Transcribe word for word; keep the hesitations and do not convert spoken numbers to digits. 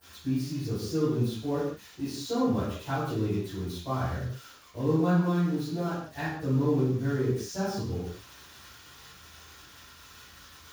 species of sylvan sport is so much calculated to inspire, although my mind was not at the moment very accessible